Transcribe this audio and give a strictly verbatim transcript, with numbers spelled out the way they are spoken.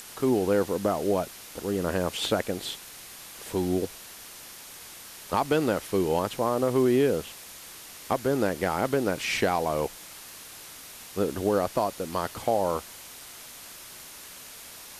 cool there for about, what, three and a half seconds. Fool. I've been that fool. That's why I know who he is. I've been that guy. I've been that shallow. Where I thought that my car